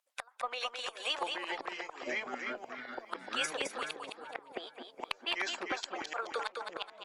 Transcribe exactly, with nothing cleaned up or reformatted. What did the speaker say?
Pemilik limu, Yesus punya punya punya, Yesus punya peruntungan